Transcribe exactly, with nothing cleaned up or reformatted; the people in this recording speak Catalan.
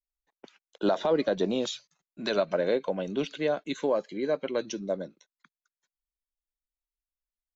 La fàbrica Genís desaparegué com a indústria i fou adquirida per l'Ajuntament.